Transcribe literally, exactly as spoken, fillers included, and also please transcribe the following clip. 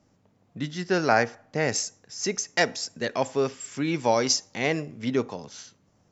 Digital Life tests six apps that offer free voice and video calls